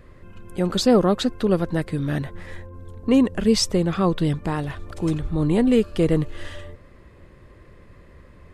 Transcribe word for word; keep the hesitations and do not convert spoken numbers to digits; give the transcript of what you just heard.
jonka seuraukset tulevat näkymään niin risteinä hautojen päällä kuin monien liikkeiden